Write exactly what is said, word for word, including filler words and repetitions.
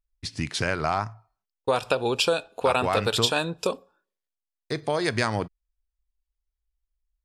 Stix è la quarta voce, quaranta per cento. E poi abbiamo